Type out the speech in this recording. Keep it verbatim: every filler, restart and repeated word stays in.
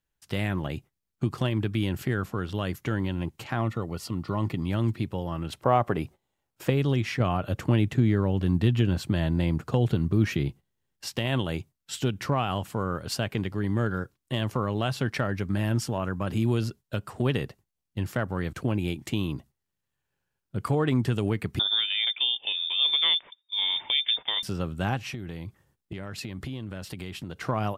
Stanley, who claimed to be in fear for his life during an encounter with some drunken young people on his property, fatally shot a twenty-two-year-old indigenous man named Colton Bushey. Stanley stood trial for a second-degree murder and for a lesser charge of manslaughter, but he was acquitted in February of twenty eighteen. According to the Wikipedia of that shooting, the R C M P investigation, the trial